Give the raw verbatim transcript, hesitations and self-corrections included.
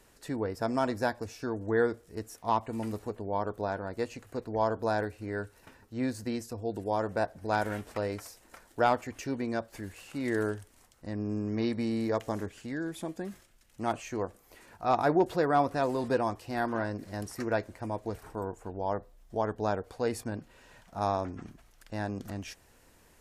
two ways. I'm not exactly sure where it's optimum to put the water bladder. I guess you could put the water bladder here, use these to hold the water bladder in place, route your tubing up through here, and maybe up under here or something. I'm not sure. Uh, I will play around with that a little bit on camera and, and see what I can come up with for, for water, water bladder placement. Um, and, and sh